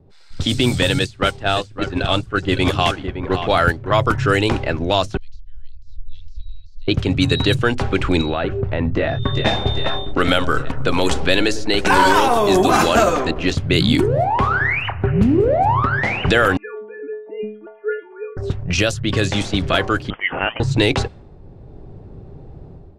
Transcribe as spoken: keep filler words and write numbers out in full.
Keeping venomous reptiles is an unforgiving hobby, requiring proper training and lots of experience. It can be the difference between life and death. Death, death. Remember, the most venomous snake in the world is the one that just bit you. There are no venomous snakes with trade wheels. Just because you see viper snakes